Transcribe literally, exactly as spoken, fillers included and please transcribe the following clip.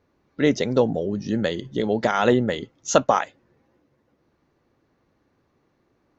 比你整到冇魚味亦無咖哩味，失敗